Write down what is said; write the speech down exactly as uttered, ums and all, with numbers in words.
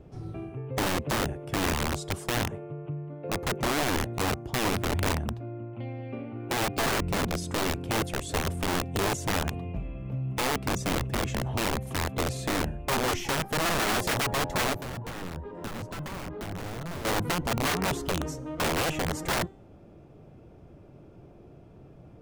The idea can learn to fly, or put the air in the palm of your hand. The idea can destroy a cancer cell from the inside, and can send a patient home five days sooner. It was shot from the eyes of the B twelve. They invented roller skis. The Russians tried